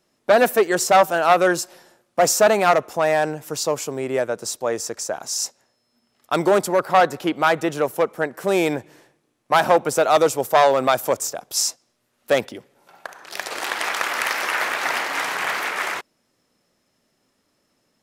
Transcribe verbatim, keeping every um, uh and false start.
Benefit yourself and others by setting out a plan for social media that displays success. I'm going to work hard to keep my digital footprint clean. My hope is that others will follow in my footsteps. Thank you.